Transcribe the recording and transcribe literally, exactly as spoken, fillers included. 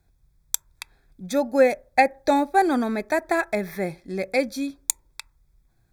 Dzogoe etɔ̃ ƒe nɔnɔmetata eve le edzi.